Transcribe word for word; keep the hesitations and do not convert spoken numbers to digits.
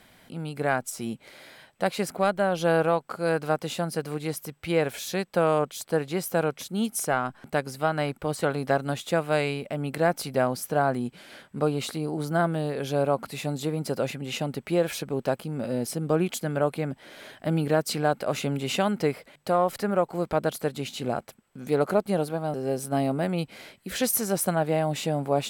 imigracji. Tak się składa, że rok dwa tysiące dwudziesty pierwszy to czterdziesta rocznica tak zwanej posolidarnościowej emigracji do Australii, bo jeśli uznamy, że rok tysiąc dziewięćset osiemdziesiąty pierwszy był takim symbolicznym rokiem emigracji lat osiemdziesiątych, to w tym roku wypada czterdzieści lat. Wielokrotnie rozmawiam ze znajomymi i wszyscy zastanawiają się właśnie